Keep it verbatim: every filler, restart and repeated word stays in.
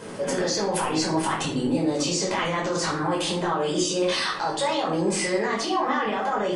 这个生活法律生活法庭里面呢，其实大家都常常会听到了一些呃专有名词。那今天我们要聊到的